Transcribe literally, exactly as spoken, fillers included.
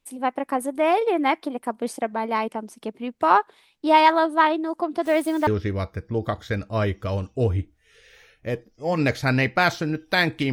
ele vai pra casa dele, né? Porque ele acabou de trabalhar e tal, não sei o que, pripó. E aí ela vai no computadorzinho da... Tajusivat, että Lukaksen aika on ohi. Et onneksi hän ei päässyt nyt tämänkin